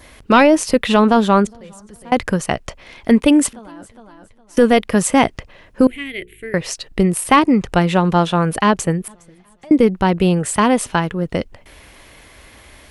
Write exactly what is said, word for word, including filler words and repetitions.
Marius took Jean Valjean's place beside Cosette, and things fell out, so that Cosette, who had at first been saddened by Jean Valjean's absence, ended by being satisfied with it.